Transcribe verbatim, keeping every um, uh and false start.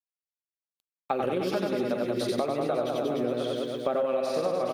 El riu s'alimenta principalment de les fulles, però a la seva part